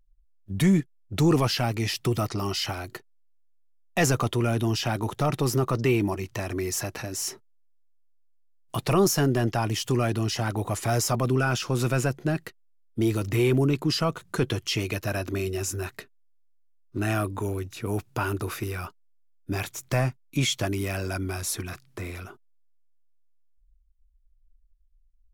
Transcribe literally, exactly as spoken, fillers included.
Dű, durvaság és tudatlanság. Ezek a tulajdonságok tartoznak a démoni természethez. A transzcendentális tulajdonságok a felszabaduláshoz vezetnek, míg a démonikusak kötöttséget eredményeznek. Ne aggódj, ó Pándu fia, mert te isteni jellemmel születtél.